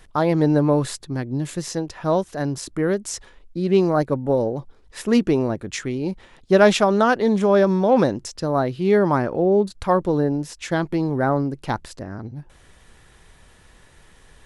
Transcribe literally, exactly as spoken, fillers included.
I am in the most magnificent health and spirits, eating like a bull, sleeping like a tree, yet I shall not enjoy a moment till I hear my old tarpaulins tramping round the capstan.